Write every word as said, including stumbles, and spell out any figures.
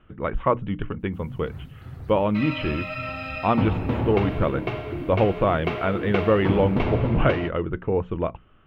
like it's hard to do different things on Twitch. But on YouTube, I'm just storytelling the whole time, and in a very long form way over the course of like